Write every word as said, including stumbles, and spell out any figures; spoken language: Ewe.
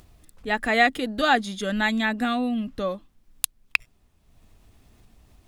Yakayake doa dzidzɔ na nyagãwo ŋutɔ.